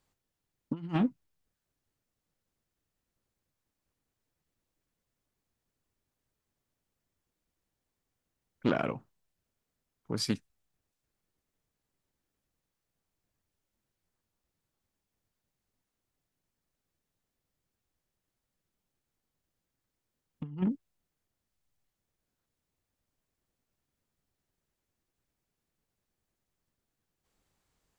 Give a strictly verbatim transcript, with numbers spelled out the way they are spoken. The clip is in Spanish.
Ujú. Claro, pues sí. Ujú.